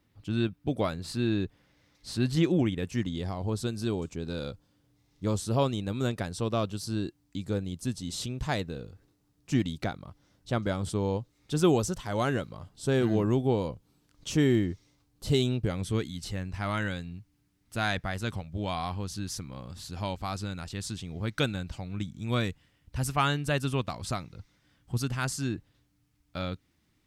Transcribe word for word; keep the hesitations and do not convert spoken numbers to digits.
就是不管是实际物理的距离也好，或甚至我觉得有时候你能不能感受到就是一个你自己心态的距离感嘛？像比方说，就是我是台湾人嘛，所以我如果去听，比方说以前台湾人在白色恐怖啊，或是什么时候发生了哪些事情，我会更能同理，因为它是发生在这座岛上的，或是它是呃